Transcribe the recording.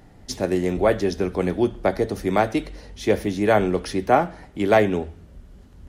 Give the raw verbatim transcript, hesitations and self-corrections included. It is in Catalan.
A la llista de llenguatges del conegut paquet ofimàtic s'hi afegiran l'occità i l'ainu.